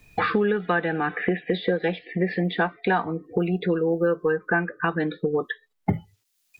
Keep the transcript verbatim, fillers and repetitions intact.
Schule war der marxistische Rechtswissenschaftler und Politologe Wolfgang Abendroth.